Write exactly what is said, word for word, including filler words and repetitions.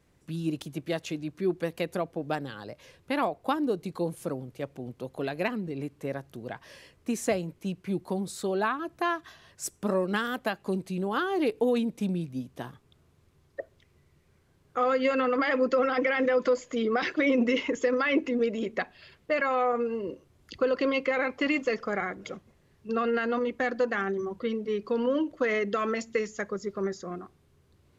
chi ti piace di più perché è troppo banale, però quando ti confronti appunto con la grande letteratura ti senti più consolata, spronata a continuare o intimidita? Oh, io non ho mai avuto una grande autostima, quindi semmai intimidita, però mh, quello che mi caratterizza è il coraggio, non, non mi perdo d'animo, quindi comunque do a me stessa così come sono.